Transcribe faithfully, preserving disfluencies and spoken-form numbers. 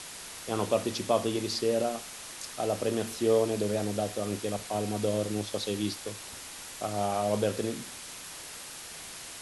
che hanno partecipato ieri sera alla premiazione, dove hanno dato anche la Palma d'Oro, non so se hai visto, a Robert